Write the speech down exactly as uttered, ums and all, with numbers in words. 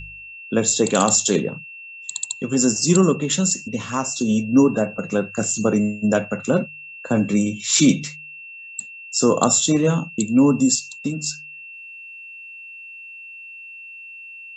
let's take Australia. If it's a zero locations, it has to ignore that particular customer in that particular country sheet. So Australia, ignore these things.